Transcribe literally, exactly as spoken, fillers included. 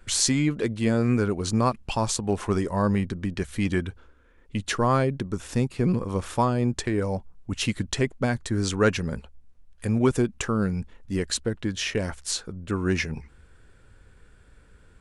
Perceived again that it was not possible for the army to be defeated, he tried to bethink him of a fine tale which he could take back to his regiment, and with it turn the expected shafts of derision.